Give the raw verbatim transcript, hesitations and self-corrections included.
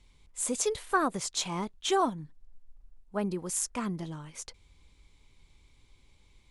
Sit in Father's chair, John. Wendy was scandalised.